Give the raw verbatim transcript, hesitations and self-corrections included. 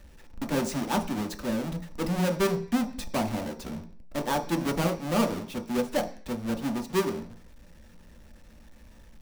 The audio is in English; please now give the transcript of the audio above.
because he afterwards claimed that he had been duped by Hamilton and acted without knowledge of the effect of what he was doing.